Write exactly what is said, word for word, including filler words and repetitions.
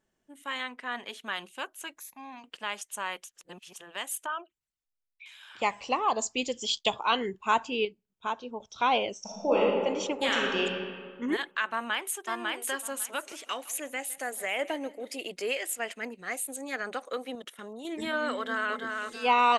feiern kann. Ich meinen vierzigsten gleichzeitig nämlich Silvester. Ja klar, das bietet sich doch an. Party, Party hoch drei ist doch cool. Finde ich eine gute Ja, Idee. Mhm. ne? Aber meinst du denn, dass das wirklich auf Silvester selber eine gute Idee ist? Weil ich meine, die meisten sind ja dann doch irgendwie mit Familie oder, oder Ja,